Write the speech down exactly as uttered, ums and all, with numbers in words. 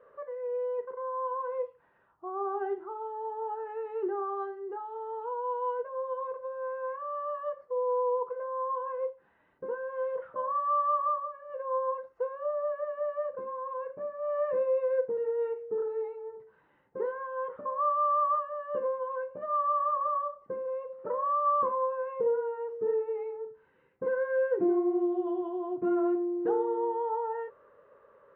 Friedreich, ein Heiland aller Welt zugleich, der Heil und Segen mit sich bringt, der Heil und Nacht mit Freude singt, gelobet sei